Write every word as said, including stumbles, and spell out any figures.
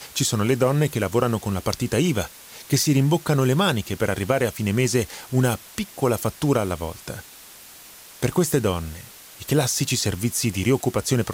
Ci sono le donne che lavorano con la partita I V A, che si rimboccano le maniche per arrivare a fine mese una piccola fattura alla volta. Per queste donne, i classici servizi di rioccupazione